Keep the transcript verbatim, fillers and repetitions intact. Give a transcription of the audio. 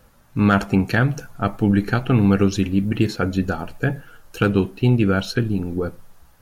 Martin Kempt ha pubblicato numerosi libri e saggi d'arte tradotti in diverse lingue.